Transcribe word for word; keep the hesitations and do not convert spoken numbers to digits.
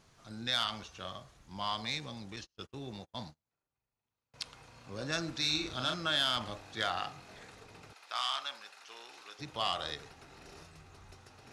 अन्यांश्च मामेवं विश्वतो मुखम भजन्ति अनन्या भक्त्या तान मृत्यु रतिपारये।